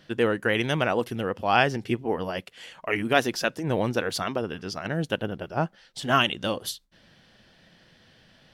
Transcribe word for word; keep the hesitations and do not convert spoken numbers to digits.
that they were grading them, and I looked in the replies, and people were like, "Are you guys accepting the ones that are signed by the designers?" Da da da da da. So now I need those.